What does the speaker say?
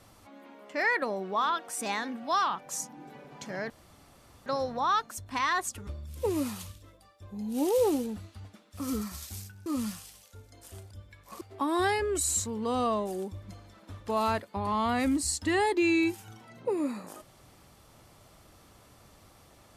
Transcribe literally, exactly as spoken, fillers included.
Turtle walks and walks. Turtle walks past... I'm slow, but I'm steady.